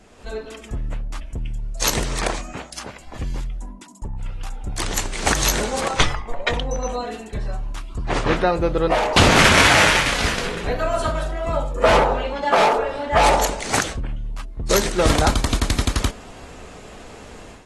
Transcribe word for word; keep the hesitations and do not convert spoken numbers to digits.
Wait lang, dodron. Ito mo, sa first floor mo. Pabalik mo dyan, pabalik mo dyan. First floor na?